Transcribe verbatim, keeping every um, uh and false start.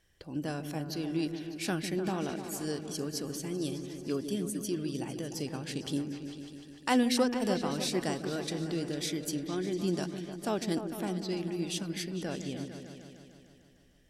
童的犯罪率上升到了自一九九三年有电子记录以来的最高水平。艾伦说，他的保释改革针对的是警方认定的造成犯罪率上升的原